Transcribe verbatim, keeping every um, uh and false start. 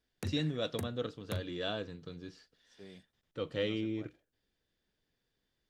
creciendo y va tomando responsabilidades, entonces sí, toca no se ir puede.